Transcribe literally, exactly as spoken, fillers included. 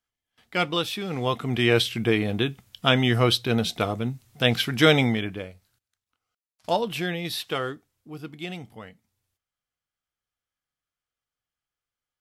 God bless you and welcome to Yesterday Ended. I'm your host, Dennis Dobbin. Thanks for joining me today. All journeys start with a beginning point.